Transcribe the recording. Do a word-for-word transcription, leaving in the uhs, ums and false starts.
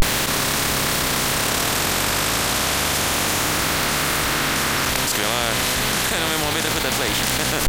Skvělé. No mi mohl být jako teplejší.